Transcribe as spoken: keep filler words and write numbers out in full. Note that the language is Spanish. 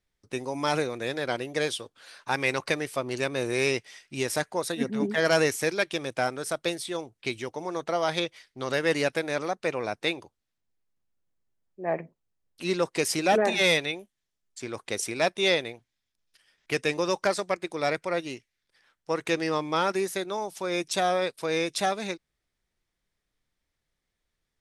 tengo más de dónde generar ingresos, a menos que mi familia me dé y esas cosas, yo tengo que Ujú. agradecerle a quien me está dando esa pensión, que yo como no trabajé, no debería tenerla, pero la tengo. Claro, Y los que sí la claro. tienen, si los que sí la tienen, que tengo dos casos particulares por allí, porque mi mamá dice, no, fue Chávez, fue Chávez